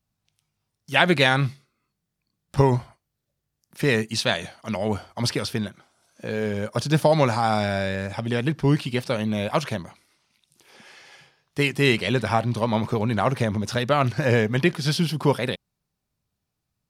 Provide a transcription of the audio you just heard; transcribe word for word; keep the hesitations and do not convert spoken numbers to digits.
Jeg vil gerne på ferie i Sverige og Norge, og måske også Finland. Øh, og til det formål har, har vi lavet lidt på udkig efter en øh, autocamper. Det, det er ikke alle, der har den drøm om at køre rundt i en autocamper med tre børn, øh, men det så synes vi kunne være rigtig.